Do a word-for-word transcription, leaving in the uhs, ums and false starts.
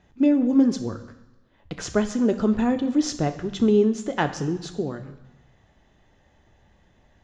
Mere woman's work, expressing the comparative respect which means the absolute scorn.